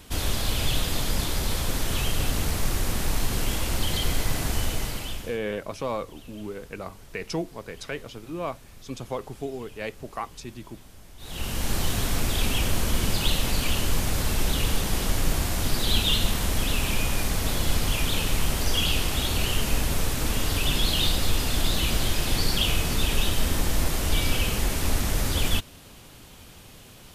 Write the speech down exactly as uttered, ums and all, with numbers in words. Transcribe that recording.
Øh, og så uge, eller dag to og dag tre og så videre, sådan så folk kunne få ja, et program til, de kunne